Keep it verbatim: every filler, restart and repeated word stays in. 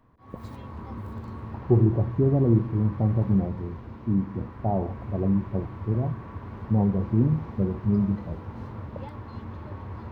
Publicació de la llista d'infants admesos i, si escau, de la llista d'espera, nou de juny de dos mil disset.